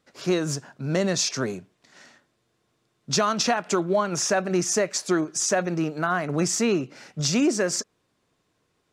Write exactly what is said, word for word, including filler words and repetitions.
his ministry. John chapter one, seventy-six through seventy-nine, we see Jesus